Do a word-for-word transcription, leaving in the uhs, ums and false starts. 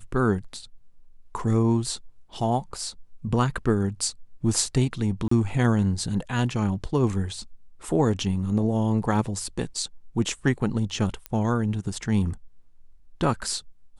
birds, crows, hawks, blackbirds, with stately blue herons and agile plovers, foraging on the long gravel spits which frequently jut far into the stream. Ducks,